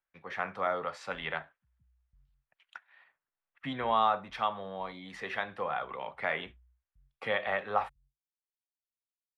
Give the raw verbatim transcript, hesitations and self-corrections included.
cinquecento euro a salire. Fino a, diciamo, i seicento euro, ok? Che è la